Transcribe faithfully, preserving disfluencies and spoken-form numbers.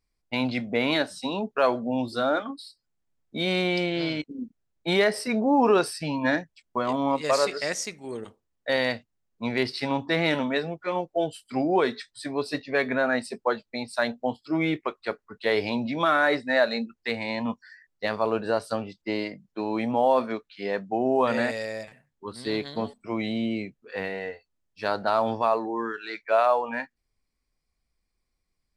rende bem assim para alguns anos Hum. e, e é seguro assim, né? Tipo, é E, uma e é, se- parada é seguro. é investir num terreno, mesmo que eu não construa, e tipo, se você tiver grana aí, você pode pensar em construir, porque, porque aí rende mais, né? Além do terreno, tem a valorização de ter do imóvel, que é boa, né? É. Você Uhum. construir é, já dá um valor legal, né?